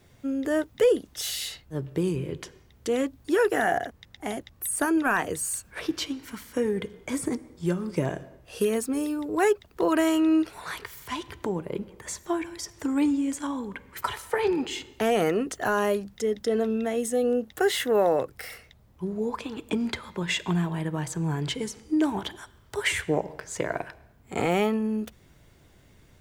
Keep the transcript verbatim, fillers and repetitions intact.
The beach. The bed. Did yoga at sunrise. Reaching for food isn't yoga. Here's me wakeboarding. More like fakeboarding. This photo's three years old. We've got a fringe. And I did an amazing bushwalk. Walking into a bush on our way to buy some lunch is not a bushwalk, Sarah. And